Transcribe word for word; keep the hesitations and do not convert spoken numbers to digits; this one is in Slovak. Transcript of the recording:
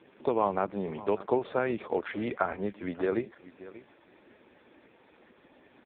Stoval nad nimi, dotkol sa ich očí a hneď videli,